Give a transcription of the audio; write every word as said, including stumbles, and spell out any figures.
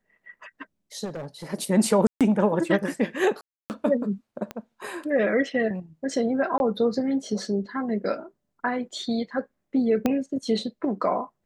是的，全球性的，我觉得。对, 对，而且、嗯、而且因为澳洲这边其实它那个 I T 它毕业工资其实不高，